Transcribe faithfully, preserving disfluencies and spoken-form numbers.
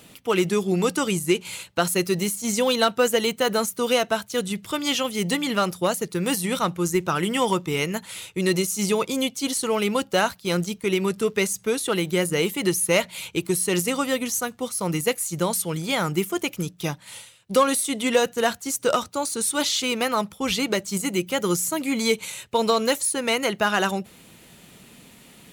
pour les deux roues motorisées. Par cette décision, il impose à l'État d'instaurer à partir du premier janvier deux mille vingt-trois cette mesure imposée par l'Union européenne. Une décision inutile selon les motards qui indiquent que les motos pèsent peu sur les gaz à effet de serre et que seuls zéro virgule cinq pour cent des accidents sont liés à un défaut technique. Dans le sud du Lot, l'artiste Hortense Soaché mène un projet baptisé des cadres singuliers. Pendant neuf semaines, elle part à la rencontre